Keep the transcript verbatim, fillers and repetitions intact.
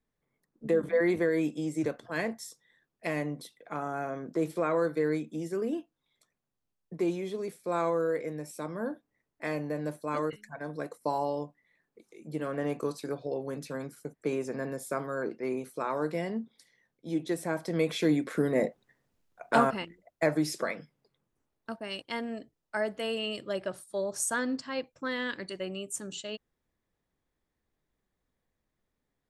They're very, very easy to plant and um, they flower very easily. They usually flower in the summer and then the flowers Okay. kind of like fall, you know, and then it goes through the whole wintering f- phase and then the summer they flower again. You just have to make sure you prune it uh, Okay. every spring. Okay. And are they like a full sun type plant or do they need some shade?